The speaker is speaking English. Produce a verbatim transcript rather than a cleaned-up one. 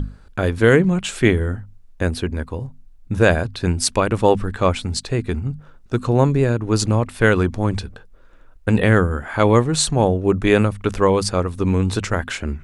"I very much fear," answered Nicholl, "that, in spite of all precautions taken, the Columbiad was not fairly pointed. An error, however small, would be enough to throw us out of the moon's attraction."